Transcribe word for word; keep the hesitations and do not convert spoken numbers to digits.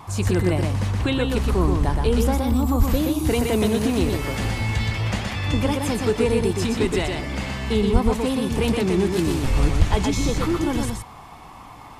Ciclobreve, quello che conta è usare il nuovo Fairy trenta minuti Miracle. Grazie al potere dei cinque gel, il nuovo Fairy trenta minuti Miracle agisce contro lo